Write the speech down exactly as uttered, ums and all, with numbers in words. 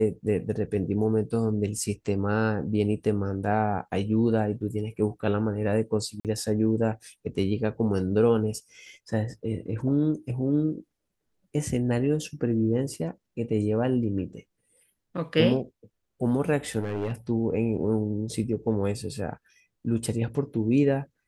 de, de, de repente hay momentos donde el sistema viene y te manda ayuda y tú tienes que buscar la manera de conseguir esa ayuda que te llega como en drones. O sea, es, es- es un, es un escenario de supervivencia que te lleva al límite. Ok. ¿Cómo, cómo reaccionarías tú en un sitio como ese? O sea, ¿lucharías por tu vida?